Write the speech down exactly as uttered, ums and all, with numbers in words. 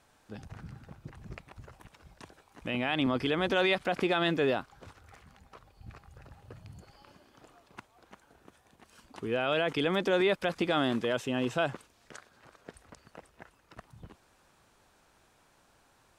Venga, ánimo, kilómetro diez prácticamente ya. Cuidado ahora, kilómetro diez prácticamente al finalizar.